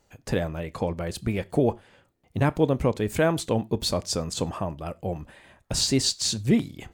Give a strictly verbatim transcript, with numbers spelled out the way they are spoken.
tränare i Karlbergs B K. I den här podden pratar vi främst om uppsatsen som handlar om Assists V,